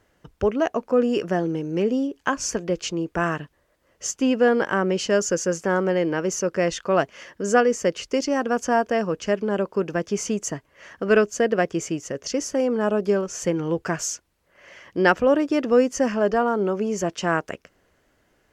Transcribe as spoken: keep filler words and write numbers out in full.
Podle okolí velmi milý a srdečný pár. Steven a Michelle se seznámili na vysoké škole. Vzali se dvacátého čtvrtého června roku dva tisíce. V roce dva tisíce tři se jim narodil syn Lucas. Na Floridě dvojice hledala nový začátek.